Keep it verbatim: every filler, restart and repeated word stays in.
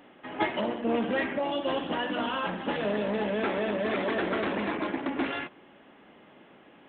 No sé cómo saldrá.